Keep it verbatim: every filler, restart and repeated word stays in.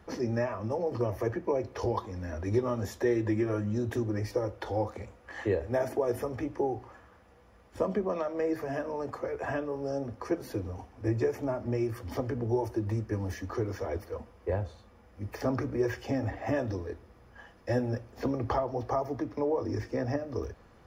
See, now, no one's going to fight. People like talking now. They get on the stage, they get on YouTube, and they start talking. Yeah. And that's why some people, some people are not made for handling handling criticism. They're just not made for, some people go off the deep end once you criticize them. Yes. Some people just can't handle it. And some of the power, most powerful people in the world, they just can't handle it.